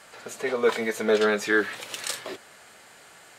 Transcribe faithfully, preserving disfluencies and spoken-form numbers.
Let's take a look and get some measurements here.